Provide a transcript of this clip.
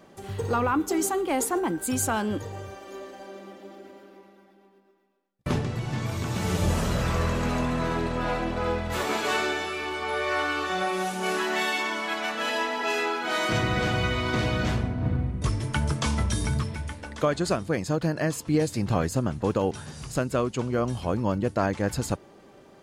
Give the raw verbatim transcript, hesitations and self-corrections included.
瀏覽最新嘅新聞資訊。各位早晨，歡迎收聽 S B S 電台新聞報道。新州中央海岸一帶嘅七十